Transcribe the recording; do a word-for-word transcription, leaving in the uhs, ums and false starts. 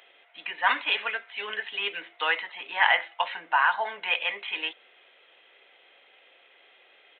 Die gesamte Evolution des Lebens deutete er als Offenbarung der Entelechie.